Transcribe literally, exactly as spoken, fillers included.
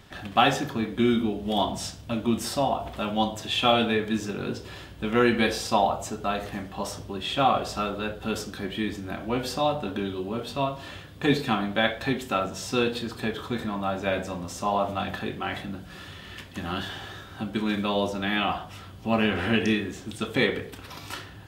Basically, Google wants a good site. They want to show their visitors the very best sites that they can possibly show. So that person keeps using that website, the Google website, keeps coming back, keeps those searches, keeps clicking on those ads on the side, and they keep making, you know, a billion dollars an hour, whatever it is. It's a fair bit.